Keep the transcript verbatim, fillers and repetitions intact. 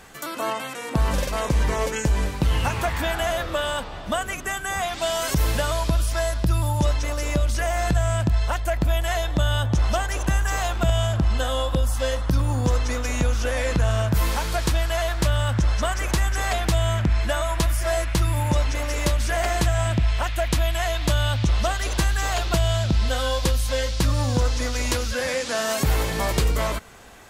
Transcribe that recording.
A takve nema, ma nigde nema, na ovom svetu od milion žena. A takve nema, ma nigde nema, na ovom svetu od milion žena. A takve nema, ma nigde nema, na ovom svetu od milion žena. A takve nema, ma nigde nema, na ovom svetu od milion žena.